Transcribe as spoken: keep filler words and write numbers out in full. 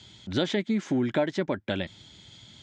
जशें की फूल काडचें पडटलें.